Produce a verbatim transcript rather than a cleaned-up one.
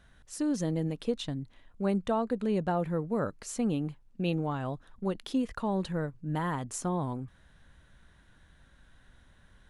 Susan, in the kitchen, went doggedly about her work, singing, meanwhile, what Keith called her mad song.